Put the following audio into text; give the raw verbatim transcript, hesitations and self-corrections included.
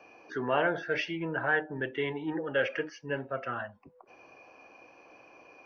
zu Meinungsverschiedenheiten mit den ihn unterstützenden Parteien.